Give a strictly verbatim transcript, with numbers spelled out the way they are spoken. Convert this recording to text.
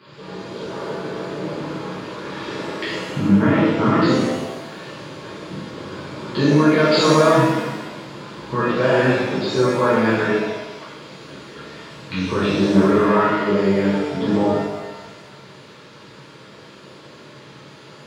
Didn't work out so well, or as bad, but still quite a memory. Of course, he's in the River Rock with a uh, Dumont.